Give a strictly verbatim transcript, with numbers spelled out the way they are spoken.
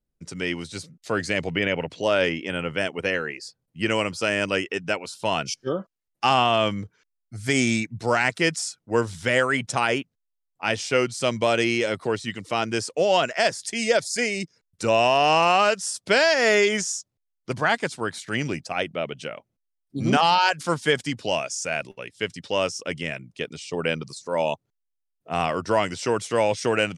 to me was just, for example, being able to play in an event with Ares. You know what I'm saying? Like it, that was fun. Sure. Um, the brackets were very tight. I showed somebody, of course, you can find this on S T F C dot space. The brackets were extremely tight, Bubba Joe. Mm-hmm. Not for fifty plus, sadly. fifty plus, again, getting the short end of the straw, uh, or drawing the short straw, short end of